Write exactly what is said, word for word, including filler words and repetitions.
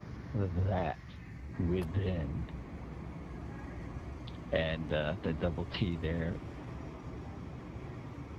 that within. And uh, the double T there